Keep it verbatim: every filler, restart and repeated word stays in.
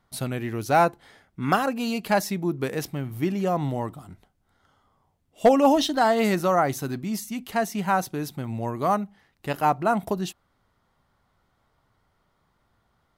ماسونری رو زد مرگ یک کسی بود به اسم ویلیام مورگان. حول و حوش دهه هزار و هشتصد و بیست یک کسی هست به اسم مورگان که قبلا خودش